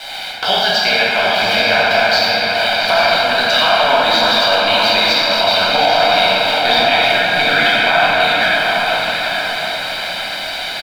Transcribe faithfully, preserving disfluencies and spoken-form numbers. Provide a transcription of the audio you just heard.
pulls its data from using that text. Finally, at the top of our resources like namespace and cluster role I D, there's an accurate configuration file in the